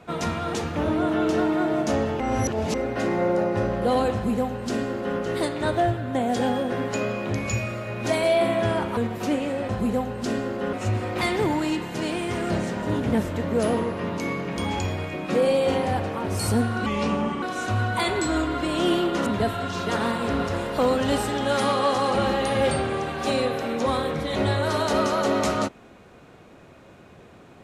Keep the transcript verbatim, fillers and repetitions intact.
Lord, we don't need another meadow. There are fields we don't need, and wheat fields enough to grow. There are sunbeams and moonbeams enough to shine. Oh, listen, Lord, if you want to know.